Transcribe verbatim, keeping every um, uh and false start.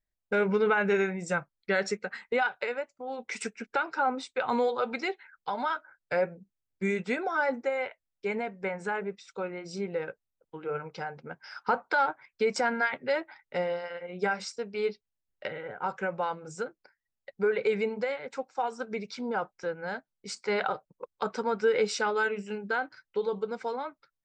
Ee, Bunu ben de deneyeceğim. Gerçekten. Ya evet, bu küçüklükten kalmış bir anı olabilir ama e, büyüdüğüm halde gene benzer bir psikolojiyle buluyorum kendimi. Hatta geçenlerde e, yaşlı bir e, akrabamızın böyle evinde çok fazla birikim yaptığını, işte a- atamadığı eşyalar yüzünden dolabını falan